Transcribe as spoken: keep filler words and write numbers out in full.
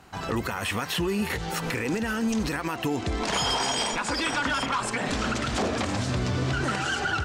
Lukáš Vaculík v kriminálním dramatu. Já jsem tě viděl, že nás práskne!